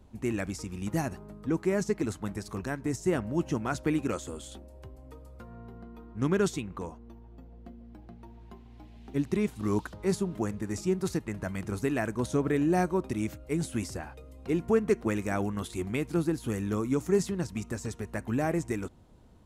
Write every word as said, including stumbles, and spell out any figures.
de la visibilidad, lo que hace que los puentes colgantes sean mucho más peligrosos. Número cinco. El Trift Brook es un puente de ciento setenta metros de largo sobre el lago Trift en Suiza. El puente cuelga a unos cien metros del suelo y ofrece unas vistas espectaculares de los